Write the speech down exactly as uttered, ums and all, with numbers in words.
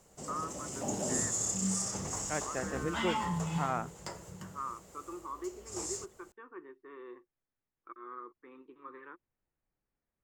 हाँ मतलब है ऐसा। अच्छा अच्छा, बिल्कुल। हाँ। हाँ तो तुम हॉबी के लिए ये भी कुछ करते हो क्या, जैसे पेंटिंग वगैरह?